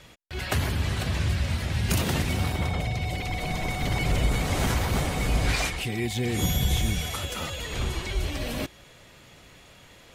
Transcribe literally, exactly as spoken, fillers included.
ケージェー の銃の型